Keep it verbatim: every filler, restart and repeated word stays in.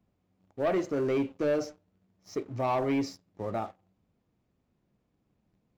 What is the latest Sigvaris product?